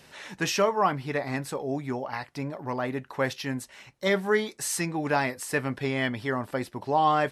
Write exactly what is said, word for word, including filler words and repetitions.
The show where I'm here to answer all your acting-related questions every single day at seven p.m. here on Facebook Live,